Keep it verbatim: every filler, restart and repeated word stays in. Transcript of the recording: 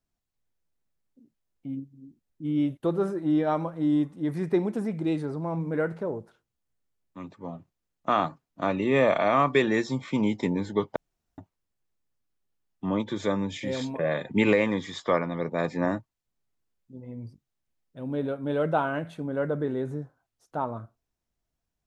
E, e todas e, a, e, e eu visitei muitas igrejas, uma melhor do que a outra. Muito bom. Ah, ali é, é uma beleza infinita, inesgotável. Muitos anos de... É uma, é, milênios de história, na verdade, né? É o melhor, melhor da arte, o melhor da beleza está lá.